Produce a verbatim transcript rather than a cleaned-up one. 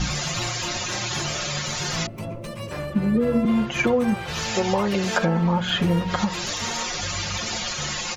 Джой, это маленькая машинка.